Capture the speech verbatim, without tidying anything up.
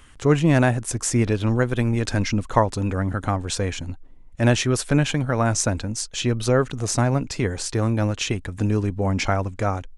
Georgiana had succeeded in riveting the attention of Carlton during her conversation, and as she was finishing her last sentence, she observed the silent tear stealing down the cheek of the newly born child of God.